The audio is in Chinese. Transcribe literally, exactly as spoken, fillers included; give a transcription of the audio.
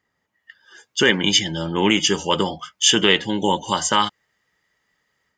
最明显的奴隶制活动是对通过夸萨